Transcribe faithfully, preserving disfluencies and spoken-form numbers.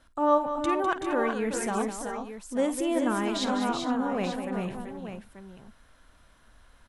Oh, do not hurry yourself. Lizzie and I shall not run away from you.